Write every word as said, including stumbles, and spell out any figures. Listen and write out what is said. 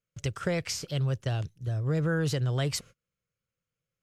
the creeks and with the, the rivers and the lakes.